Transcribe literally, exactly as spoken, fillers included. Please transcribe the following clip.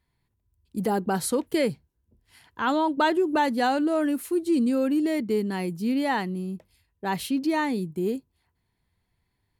Ìdàgbàsókè. Àwọn gbajúgbajà olórin Fújì ní orílẹ̀-èdè Nàìjíríà ni Ràsídì Àyìndé,